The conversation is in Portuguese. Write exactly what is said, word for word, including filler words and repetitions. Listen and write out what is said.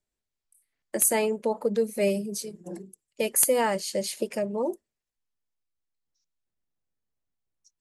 Sair um pouco do verde. O que é que você acha? Acho que fica bom?